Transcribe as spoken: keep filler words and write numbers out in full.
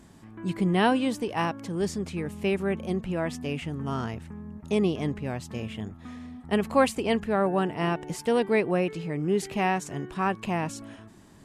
You can now use the app to listen to your favorite N P R station live, any N P R station. And of course, the N P R One app is still a great way to hear newscasts and podcasts